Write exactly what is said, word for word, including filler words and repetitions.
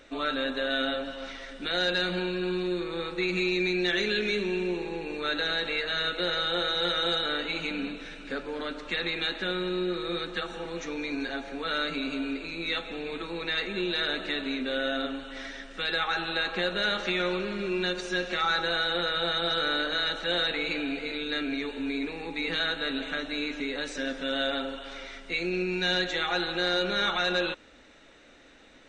ولدا ما لهم به من علم ولا لآبائهم كبرت كلمة تخرج من أفواههم إن يقولون إلا كذبا فلعلك باخع نفسك على آثارهم إن لم يؤمنوا بهذا الحديث أسفا إنا جعلنا ما على